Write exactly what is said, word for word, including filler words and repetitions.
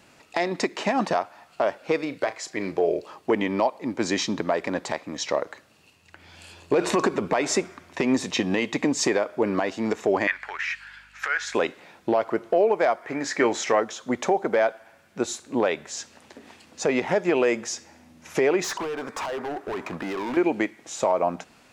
and to counter a heavy backspin ball when you're not in position to make an attacking stroke. Let's look at the basic things that you need to consider when making the forehand push. Firstly, like with all of our ping skill strokes, we talk about the legs. So you have your legs fairly square to the table, or you can be a little bit side on.